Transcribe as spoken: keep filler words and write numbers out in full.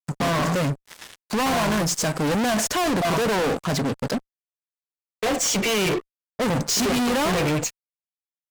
구강화인데 구강화는 진짜 그 옛날 스타일을 그대로 가지고 있거든. 집이 어 집이랑